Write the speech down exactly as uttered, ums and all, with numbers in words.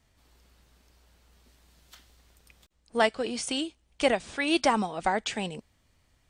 Like what you see? Get a free demo of our training.